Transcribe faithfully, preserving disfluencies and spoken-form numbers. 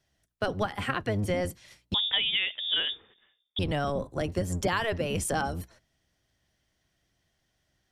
But what happens is, you know, like this database of